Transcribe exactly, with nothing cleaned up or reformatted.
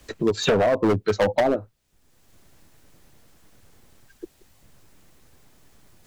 profissional, pelo que o pessoal fala.